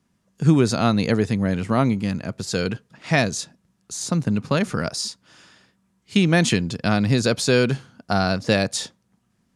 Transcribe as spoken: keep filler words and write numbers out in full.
who was on the Everything Right is Wrong Again episode, has something to play for us. He mentioned on his episode uh, that